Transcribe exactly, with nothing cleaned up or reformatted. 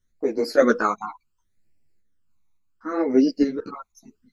कोई दूसरा बताओ ना। हाँ वेजिटेबल।